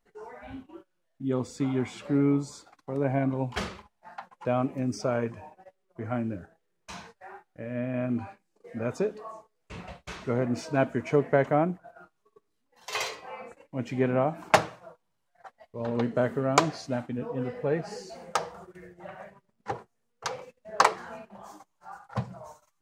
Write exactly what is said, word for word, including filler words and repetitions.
you'll see your screws for the handle down inside behind there. And that's it. Go ahead and snap your choke back on. Once you get it off, go all the way back around, snapping it into place.